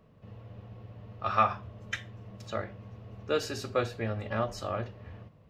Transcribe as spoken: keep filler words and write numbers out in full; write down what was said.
Aha, sorry. This is supposed to be on the outside.